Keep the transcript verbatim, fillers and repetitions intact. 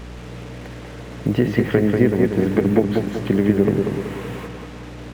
Где синхронизировать Sberbox с телевизором?